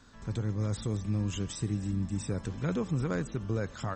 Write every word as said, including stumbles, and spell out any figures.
которая была создана уже в середине десятых годов, называется Black Heart.